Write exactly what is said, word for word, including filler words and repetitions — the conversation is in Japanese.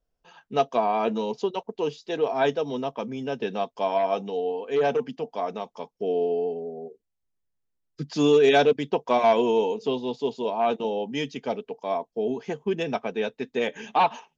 なんか、あの、そんなことをしてる間も、なんかみんなで、なんか、あの、エアロビとか、なんかこう、普通エアロビとか、うん、そうそうそうそう、あの、ミュージカルとか、こう、へ船の中でやってて、あ、